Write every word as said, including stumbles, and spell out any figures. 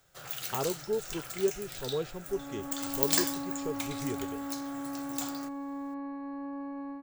আরোগ্য প্রক্রিয়াটির সময় সম্পর্কে শল্য চিকিৎসক বুঝিয়ে দেবেন।